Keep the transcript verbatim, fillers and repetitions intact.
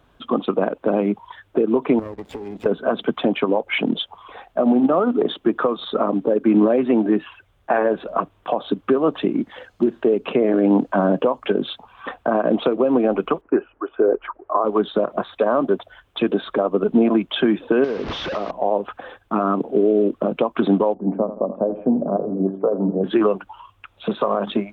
consequence of that, they, they're looking at these as, as potential options. And we know this because um, they've been raising this as a possibility with their caring uh, doctors. Uh, and so when we undertook this research, I was uh, astounded to discover that nearly two-thirds uh, of um, all uh, doctors involved in transplantation uh, in the Australian New Zealand Society